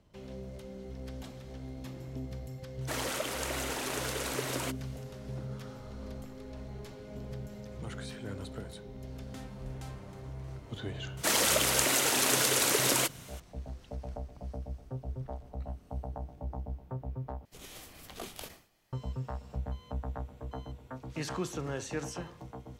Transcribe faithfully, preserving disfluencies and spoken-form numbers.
Машка сильная, она справится. Вот увидишь. Искусственное сердце